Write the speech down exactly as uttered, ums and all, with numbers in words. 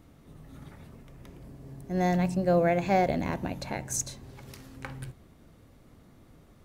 And then I can go right ahead and add my text.